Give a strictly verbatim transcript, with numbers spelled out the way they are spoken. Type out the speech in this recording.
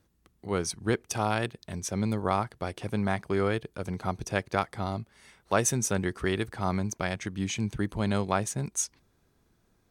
was Riptide and Summon the Rock by Kevin MacLeod of Incompetech dot com, licensed under Creative Commons by Attribution three point oh license.